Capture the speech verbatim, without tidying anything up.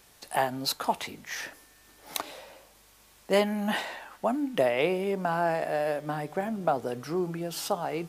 Anne's cottage. Then one day my, uh, my grandmother drew me aside